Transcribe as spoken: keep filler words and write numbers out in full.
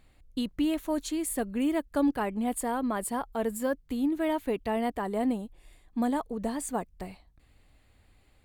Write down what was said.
ई.पी.एफ.ओ.ची सगळी रक्कम काढण्याचा माझा अर्ज तीन वेळा फेटाळण्यात आल्याने मला उदास वाटतंय.